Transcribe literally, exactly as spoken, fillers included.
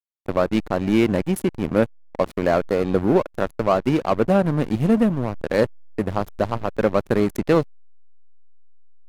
ත්‍රස්තවාදී කල්ලියේ නැගී සිටීම ඕස්ට්‍රේලියාවට එල්ල වූ ත්‍රස්තවාදී අවදානම ඉහළ දැමූ අතර දෙදහස් දහහතර වසරේ සිට